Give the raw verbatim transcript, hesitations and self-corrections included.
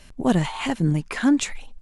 What a heavenly country!